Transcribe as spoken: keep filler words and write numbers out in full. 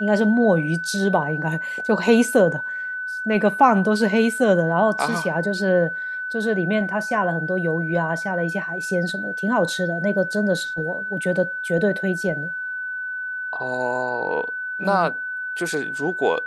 应该是墨鱼汁吧，应该就黑色的，那个饭都是黑色的，然后吃起来啊，就是就是里面它下了很多鱿鱼啊，下了一些海鲜什么的，挺好吃的。那个真的是我我觉得绝对推荐的。哦，那嗯。就是如果